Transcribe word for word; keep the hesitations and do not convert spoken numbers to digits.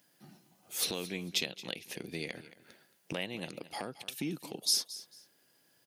floating gently through the air, landing on the parked vehicles.